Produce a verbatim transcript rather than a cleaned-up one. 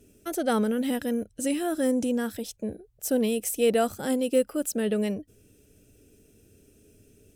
Werte Damen und Herren, Sie hören die Nachrichten. Zunächst jedoch einige Kurzmeldungen.